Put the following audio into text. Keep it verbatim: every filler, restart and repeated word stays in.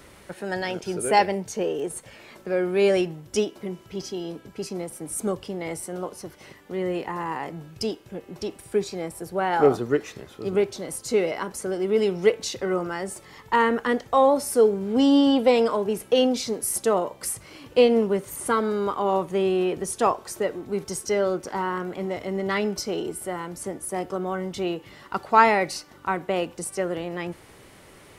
From the nineteen seventies, there were really deep and peaty, peatiness and smokiness, and lots of really uh, deep, deep fruitiness as well. There was a richness, wasn't there? Richness to it, absolutely, really rich aromas, um, and also weaving all these ancient stocks in with some of the the stocks that we've distilled um, in the in the nineties, um, since uh, Glenmorangie acquired Ardbeg distillery in nineteen.